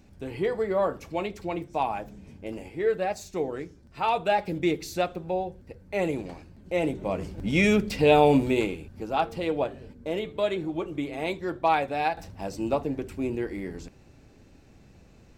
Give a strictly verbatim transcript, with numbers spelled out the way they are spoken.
So here we are in twenty twenty-five, and to hear that story, how that can be acceptable to anyone, anybody, you tell me. Because I tell you what, anybody who wouldn't be angered by that has nothing between their ears.